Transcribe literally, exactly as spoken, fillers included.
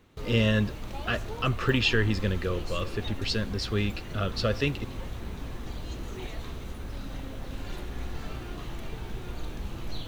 and I, I'm pretty sure he's going to go above fifty percent this week. Uh, so I think... It,